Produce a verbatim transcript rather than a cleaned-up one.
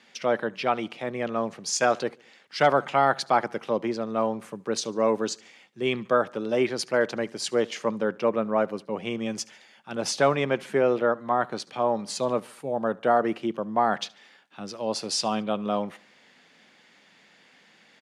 Striker Johnny Kenny on loan from Celtic. Trevor Clark's back at the club. He's on loan from Bristol Rovers. Liam Burt, the latest player to make the switch from their Dublin rivals Bohemians. And Estonia midfielder Marcus Pohm, son of former Derby keeper Mart, has also signed on loan.